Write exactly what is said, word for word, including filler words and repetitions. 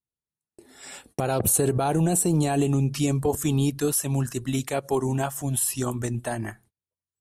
Para observar una señal en un tiempo finito se multiplica por una función ventana.